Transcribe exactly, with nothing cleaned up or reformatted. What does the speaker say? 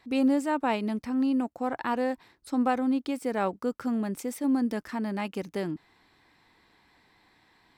बेनो जाबाय नोंथांनि न'खर आरो सम्बारूनि गेजेराव गोखों मोनसे सोमोन्दो खानो नागिरदों.